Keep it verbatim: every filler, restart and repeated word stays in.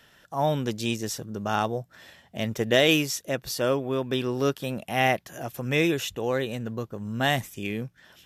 on the Jesus of the Bible. And today's episode, we'll be looking at a familiar story in the book of Matthew.